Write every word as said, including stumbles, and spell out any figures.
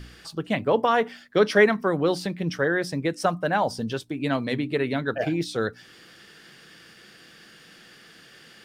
possibly can. Go buy, go trade him for Wilson Contreras and get something else and just be, you know, maybe get a younger yeah. piece or